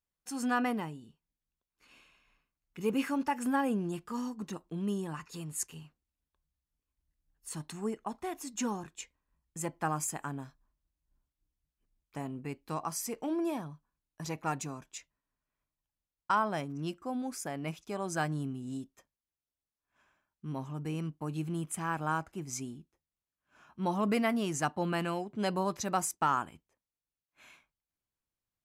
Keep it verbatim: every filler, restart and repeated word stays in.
co znamenají. Kdybychom tak znali někoho, kdo umí latinsky. Co tvůj otec, George? Zeptala se Anna. Ten by to asi uměl, řekla George. Ale nikomu se nechtělo za ním jít. Mohl by jim podivný cár látky vzít. Mohl by na něj zapomenout nebo ho třeba spálit.